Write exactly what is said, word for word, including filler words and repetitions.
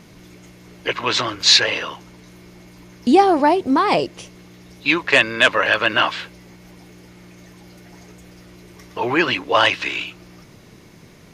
It was on sale. Yeah, right, Mike. You can never have enough. Oh, really, wifey?